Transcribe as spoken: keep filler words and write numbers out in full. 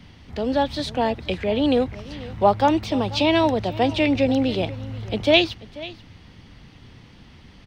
thumbs up, subscribe if you're already new. Welcome to my channel with Adventure and Journey Begin. In today's